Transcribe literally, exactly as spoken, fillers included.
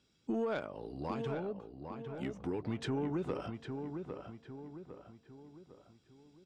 Well, Lightorb, well, Lightorb, you've brought me to a river. Me to a river. Me to a river. Me to a river.